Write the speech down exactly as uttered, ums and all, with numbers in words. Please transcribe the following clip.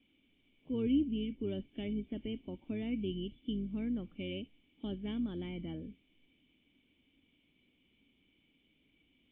কৰি বীৰ পুৰস্কাৰ হিচাপে পখৰাৰ ডিঙিত সিংহৰ নখেৰে সজা মালা এডাল।